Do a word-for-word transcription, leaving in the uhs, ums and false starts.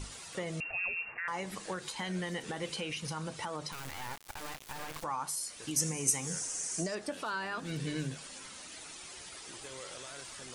been five or ten minute meditations on the Peloton app. I like, I like Ross. He's amazing. Note to file. Mm-hmm.